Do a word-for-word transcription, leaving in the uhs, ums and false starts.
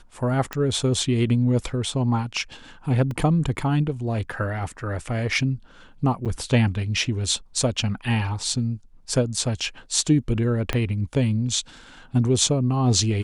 for after associating with her so much, I had come to kind of like her after a fashion, notwithstanding she was such an ass and said such stupid, irritating things, and was so nauseating